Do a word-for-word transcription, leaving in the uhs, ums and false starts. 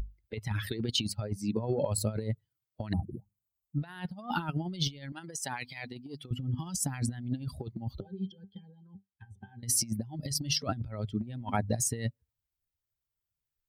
به تخریب چیزهای زیبا و آثار هنری. بعدها اقوام ژرمن به سرکردگی توتون‌ها سرزمین‌های خودمختاری ایجاد کردن و از قرن سیزدهم اسمش رو امپراتوری مقدس